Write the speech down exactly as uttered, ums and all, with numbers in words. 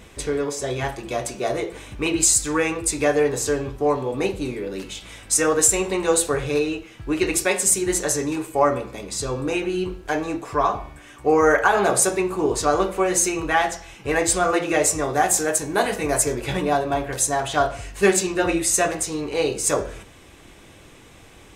materials that you have to get to get it. Maybe string together in a certain form will make you your leash. So the same thing goes for hay. We could expect to see this as a new farming thing. So maybe a new crop, or I don't know, something cool. So I look forward to seeing that, and I just want to let you guys know that. So that's another thing that's going to be coming out in Minecraft Snapshot thirteen W seventeen A. So